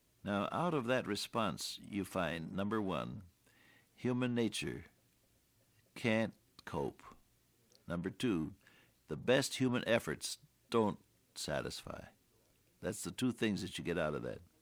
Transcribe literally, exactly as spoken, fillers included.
Now, out of that response, you find, number one, human nature can't cope. Number two, the best human efforts don't satisfy. That's the two things that you get out of that.